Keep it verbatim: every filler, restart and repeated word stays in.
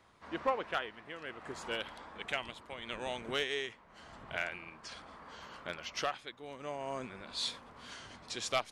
You probably can't even hear me because the, the camera's pointing the wrong way, and and there's traffic going on, and it's just after